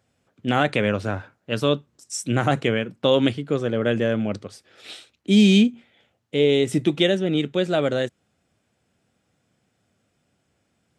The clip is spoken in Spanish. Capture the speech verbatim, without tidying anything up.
Nada que ver, o sea, eso s- nada que ver. Todo México celebra el Día de Muertos. Y eh, si tú quieres venir, pues la verdad